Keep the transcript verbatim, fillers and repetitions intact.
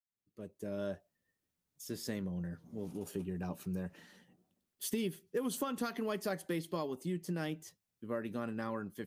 but uh, it's the same owner. We'll we'll figure it out from there. Steve, it was fun talking White Sox baseball with you tonight. We've already gone an hour and